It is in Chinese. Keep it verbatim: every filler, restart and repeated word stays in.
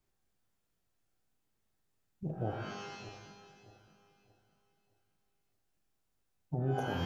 哇，疯狂！